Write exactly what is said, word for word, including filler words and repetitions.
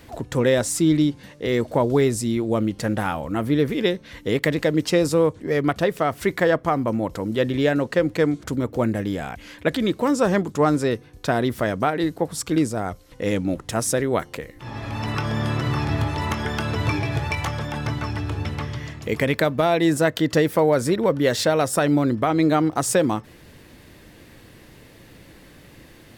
kutolea siri e, kwa wezi wa mitandao. Na vile vile e, katika michezo e, mataifa Afrika ya pamba moto, mjadiliano kemkem tumekuandalia. Lakini kwanza hebu tuanze taarifa ya habari kwa kusikiliza e, muktasari wake. E, katika habari za kitaifa, waziri wa biashara Simon Birmingham asema